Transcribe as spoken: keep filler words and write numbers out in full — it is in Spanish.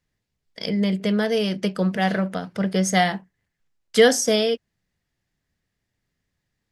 en el tema de, de comprar ropa, porque, o sea, yo sé,